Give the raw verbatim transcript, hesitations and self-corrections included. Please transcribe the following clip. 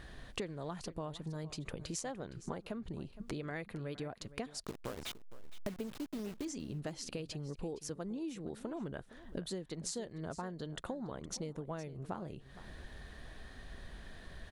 During the latter part of nineteen twenty-seven, my company, the American Radioactive Gas Corporation, had been keeping me busy investigating reports of unusual phenomena observed in certain abandoned coal mines near the Wyoming Valley.